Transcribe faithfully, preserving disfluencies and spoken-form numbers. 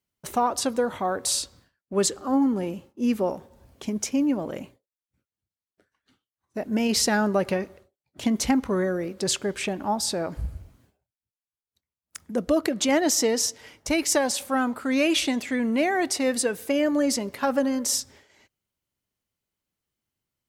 The thoughts of their hearts was only evil continually. That may sound like a contemporary description also. The book of Genesis takes us from creation through narratives of families and covenants